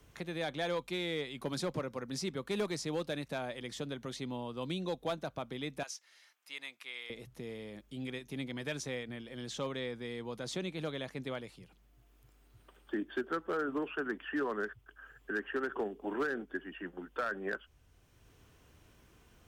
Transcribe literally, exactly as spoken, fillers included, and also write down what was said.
Que te diga claro que, y comencemos por, por el principio, ¿qué es lo que se vota en esta elección del próximo domingo? ¿Cuántas papeletas tienen que este, ingre, tienen que meterse en el, en el sobre de votación y qué es lo que la gente va a elegir? Sí, se trata de dos elecciones, elecciones concurrentes y simultáneas,